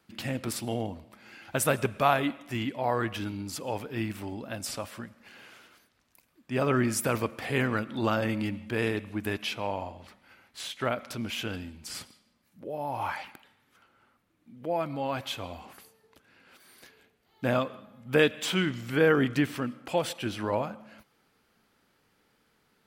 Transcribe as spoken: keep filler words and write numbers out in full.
campus lawn as they debate the origins of evil and suffering. The other is that of a parent laying in bed with their child, strapped to machines. Why? Why my child? Now, they're two very different postures, right?